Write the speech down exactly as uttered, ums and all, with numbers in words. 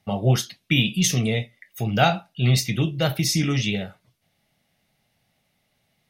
Amb August Pi i Sunyer fundà l'Institut de Fisiologia.